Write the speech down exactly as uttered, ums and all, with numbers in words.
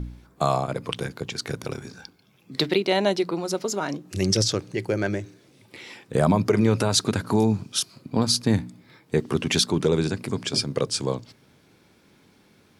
a reportérka České televize. Dobrý den a děkuji moc za pozvání. Není za co, děkujeme my. Já mám první otázku takovou vlastně, jak pro tu Českou televizi taky občas jsem pracoval.